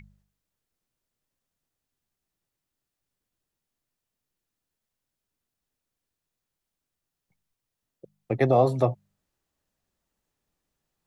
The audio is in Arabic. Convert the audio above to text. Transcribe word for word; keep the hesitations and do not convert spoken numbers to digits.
فكده قصدك